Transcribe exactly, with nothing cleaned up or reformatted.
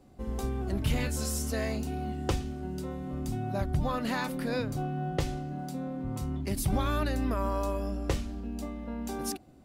and can't sustain like one half could. It's wanting more.